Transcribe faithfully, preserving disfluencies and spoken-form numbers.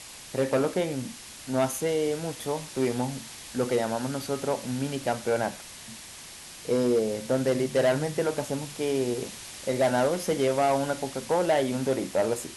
Recuerdo que no hace mucho tuvimos lo que llamamos nosotros un mini campeonato, eh, donde literalmente lo que hacemos es que el ganador se lleva una Coca-Cola y un Dorito, algo así.